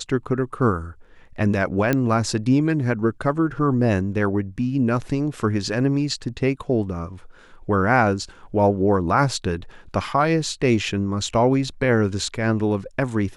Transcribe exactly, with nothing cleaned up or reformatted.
could occur, and that when Lacedaemon had recovered her men there would be nothing for his enemies to take hold of, whereas, while war lasted, the highest station must always bear the scandal of everything